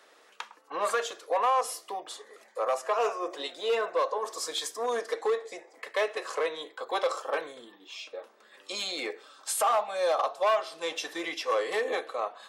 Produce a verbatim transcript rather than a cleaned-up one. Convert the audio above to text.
Ну, значит, у нас тут рассказывают легенду о том, что существует какое-то, какое-то, храни... какое-то хранилище. И самые отважные четыре человека